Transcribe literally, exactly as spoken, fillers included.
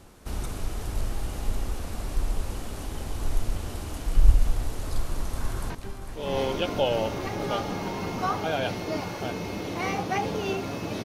個一個係係係係。